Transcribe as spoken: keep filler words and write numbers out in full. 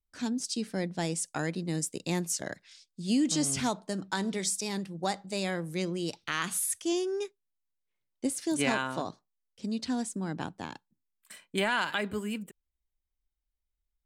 comes to you for advice already knows the answer. You just mm. help them understand what they are really asking. This feels yeah. helpful. Can you tell us more about that? Yeah, I believe